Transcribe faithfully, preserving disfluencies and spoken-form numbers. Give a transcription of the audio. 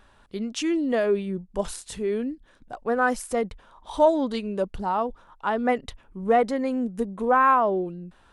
Didn't you know, you bosthoon, that when I said holding the plough, I meant reddening the ground?